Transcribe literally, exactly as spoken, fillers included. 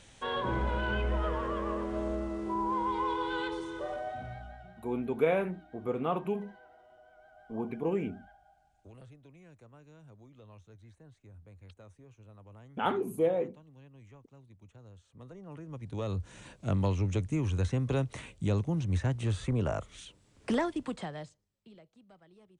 جوندوجان وبرناردو ودي بروين. Una sintonia que amaga avui la nostra existència. Ben Gestacio, Susana Bonany, Toni Moreno i jo, Claudi Puigades, mantenint el ritme habitual amb els objectius de sempre i alguns missatges similars. Claudi Puigades i l'equip va valer